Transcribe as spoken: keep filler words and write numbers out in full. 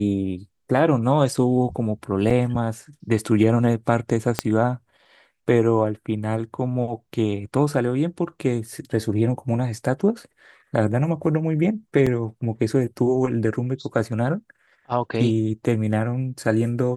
Y claro, no, eso hubo como problemas, destruyeron el parte de esa ciudad, pero al final como que todo salió bien porque se- resurgieron como unas estatuas. La verdad no me acuerdo muy bien, pero como que eso detuvo el derrumbe que ocasionaron Ah, ok. y terminaron saliendo